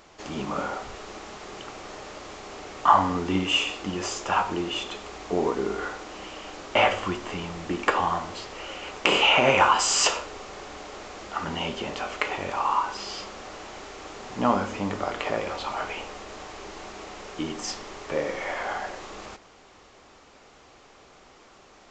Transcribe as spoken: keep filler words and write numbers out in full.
Schemer. Unleash the established order. Everything becomes chaos. I'm an agent of chaos. You know the thing about chaos, Harvey? It's there.